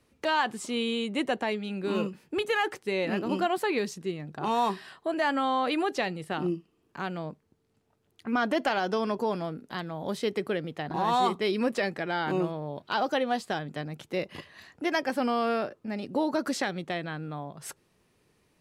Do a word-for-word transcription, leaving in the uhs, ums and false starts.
が私出たタイミング、うん、見てなくてなんか他の作業しててんやんか、うんうん、ほんであのいもちゃんにさ、うん、あのまあ出たらどうのこうのあの教えてくれみたいな話でいもちゃんからあの、うん、あ分かりましたみたいな来てでなんかその何合格者みたいなの